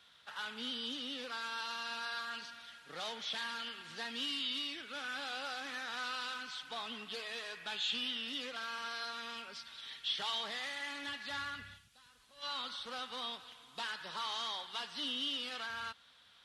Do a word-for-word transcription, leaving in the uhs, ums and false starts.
امیر است روشن ضمیر است بانگ بشیر است شاه نجم در خسرو و بدها وزیر است